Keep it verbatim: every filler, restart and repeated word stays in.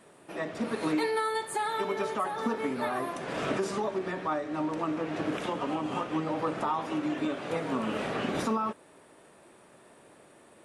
And typically, it would just start clipping, right? This is what we meant by number one, thirty-two bit flow, but more importantly, over a thousand dB of headroom. Just allow